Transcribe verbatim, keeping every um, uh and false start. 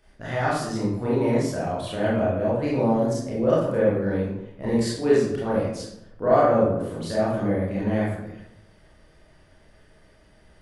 The house is in Queen Anne style, surrounded by velvety lawns, a wealth of evergreen, and exquisite plants brought over from South America and Africa.